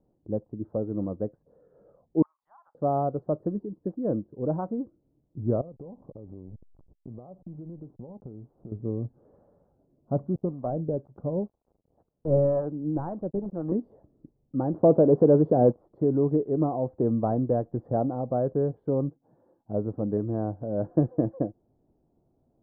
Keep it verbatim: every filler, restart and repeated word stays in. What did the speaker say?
Die letzte, die Folge Nummer sechs. Und das war, das war ziemlich inspirierend, oder Harry? Ja, doch, also im wahrsten Sinne des Wortes. Also, hast du schon Weinberg gekauft? Äh, nein, tatsächlich noch nicht. Mein Vorteil ist ja, dass ich als Theologe immer auf dem Weinberg des Herrn arbeite schon. Also von dem her... Äh